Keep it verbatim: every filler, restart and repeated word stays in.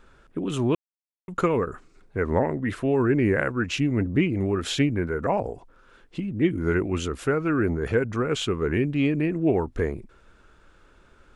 It was a little of color, and long before any average human being would have seen it at all, he knew that it was a feather in the headdress of an Indian in war paint.